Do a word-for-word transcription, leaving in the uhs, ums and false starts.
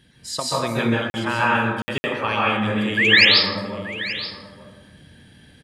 something that you can get behind and engage in.